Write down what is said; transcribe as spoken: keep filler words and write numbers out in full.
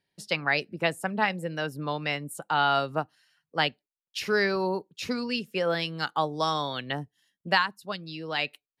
interesting, right? Because sometimes in those moments of like true, truly feeling alone, that's when you like